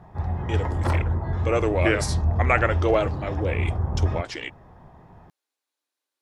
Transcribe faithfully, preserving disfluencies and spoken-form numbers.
in a movie theater. But otherwise, yeah. I'm not going to go out of my way to watch any.